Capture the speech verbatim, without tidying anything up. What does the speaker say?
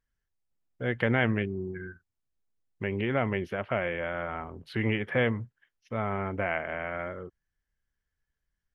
Thế cái này mình mình nghĩ là mình sẽ phải à, suy nghĩ thêm à, để